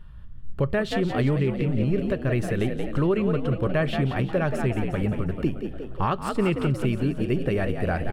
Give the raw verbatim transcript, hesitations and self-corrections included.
Potassium அயோடேட்டின் நீர்த்த கரைசலை chlorine மற்றும் பொட்டாசியம் ஐதராக்சைடை பயன்படுத்தி ஆக்சிஜனேற்றம் செய்து இதை தயாரிக்கிறார்கள்.